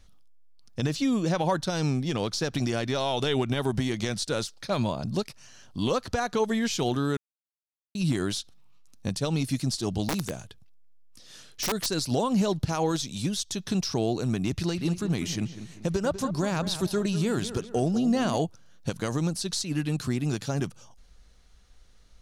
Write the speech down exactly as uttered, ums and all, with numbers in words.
And if you have a hard time, you know, accepting the idea, oh, they would never be against us, come on, look, look back over your shoulder years and tell me if you can still believe that. Shirk says long-held powers used to control and manipulate information have been up for grabs for thirty years, but only now have governments succeeded in creating the kind of